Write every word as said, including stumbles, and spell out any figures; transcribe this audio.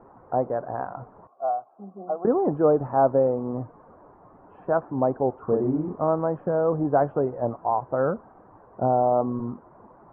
I get asked. Uh, mm-hmm. I really enjoyed having Chef Michael Twitty on my show. He's actually an author. Um,